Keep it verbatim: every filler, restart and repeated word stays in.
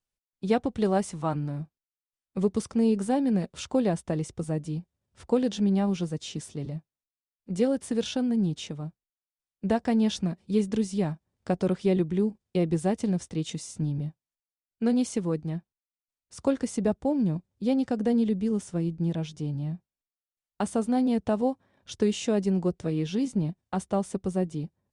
Я поплелась в ванную. Выпускные экзамены в школе остались позади, в колледж меня уже зачислили. Делать совершенно нечего. Да, конечно, есть друзья, которых я люблю и обязательно встречусь с ними. Но не сегодня. Сколько себя помню, я никогда не любила свои дни рождения. Осознание того, что еще один год твоей жизни остался позади,